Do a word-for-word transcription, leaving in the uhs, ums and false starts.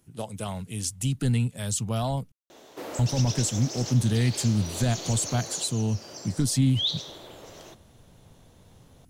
lockdown is deepening as well. Hong Kong markets reopened today to that prospect, so we could see